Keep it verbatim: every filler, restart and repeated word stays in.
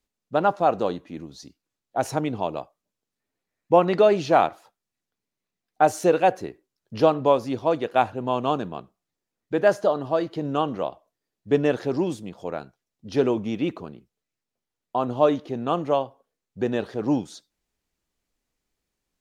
و نه فردای پیروزی. از همین حالا با نگاهی ژرف از سرقت جانبازی های قهرمانانمان به دست آنهایی که نان را به نرخ روز میخورند جلوگیری کنیم. آنهایی که نان را به نرخ روز